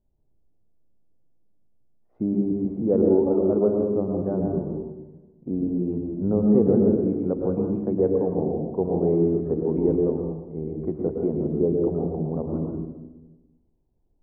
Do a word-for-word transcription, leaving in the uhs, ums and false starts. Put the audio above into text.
Sí, sí, sí, algo, algo, algo así estaba mirando. Y no sé, ¿no? El- la política ya como, como ves, o sea, el gobierno, eh, ¿qué está haciendo? Si hay como, como una política.